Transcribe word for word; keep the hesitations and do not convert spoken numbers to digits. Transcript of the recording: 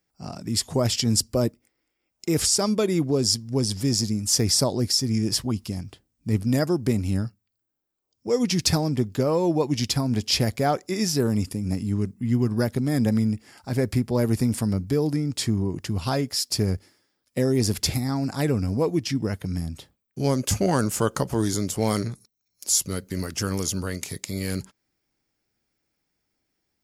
uh, these questions, but if somebody was, was visiting, say, Salt Lake City this weekend, they've never been here, where would you tell them to go? What would you tell them to check out? Is there anything that you would you would recommend? I mean, I've had people, everything from a building to to hikes to areas of town. I don't know. What would you recommend? Well, I'm torn for a couple of reasons. One, this might be my journalism brain kicking in.